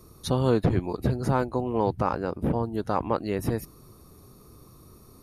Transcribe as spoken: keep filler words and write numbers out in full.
想去屯門青山公路達仁坊要搭乜嘢車